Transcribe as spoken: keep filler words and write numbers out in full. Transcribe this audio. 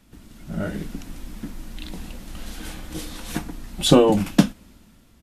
All right. So